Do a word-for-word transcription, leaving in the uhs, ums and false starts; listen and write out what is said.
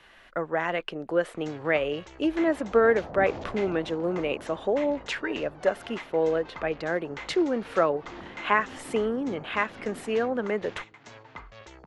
erratic and glistening ray, even as a bird of bright plumage illuminates a whole tree of dusky foliage by darting to and fro, half seen and half concealed amid the